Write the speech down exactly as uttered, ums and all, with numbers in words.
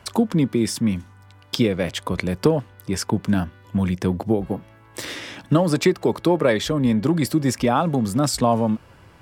Skupni pesmi, ki je več kot le to, je skupna molitev k Bogu. No, v začetku oktobra je šel njen drugi studijski album z naslovom